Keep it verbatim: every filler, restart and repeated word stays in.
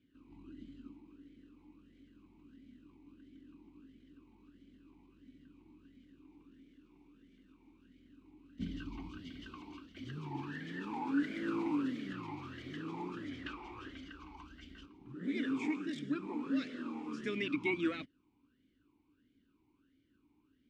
We gonna trick this whip or what? Still need to get you out.